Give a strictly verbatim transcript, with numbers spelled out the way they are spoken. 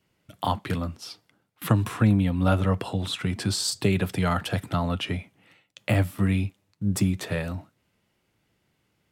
opulence. From premium leather upholstery to state-of-the-art technology, every detail